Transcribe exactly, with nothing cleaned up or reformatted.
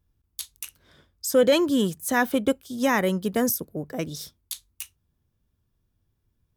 So dangi ta fi duk yaran gidansu ƙoƙari.